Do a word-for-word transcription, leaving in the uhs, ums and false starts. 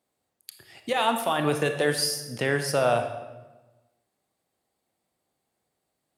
Yeah, I'm fine with it. There's there's a